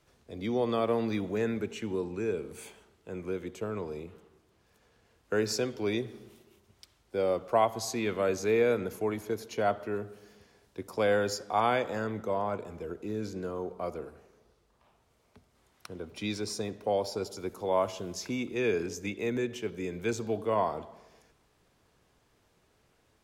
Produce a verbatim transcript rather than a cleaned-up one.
And you will not only win, but you will live and live eternally. Very simply, the prophecy of Isaiah in the forty-fifth chapter declares, I am God and there is no other. And of Jesus, Saint Paul says to the Colossians, he is the image of the invisible God,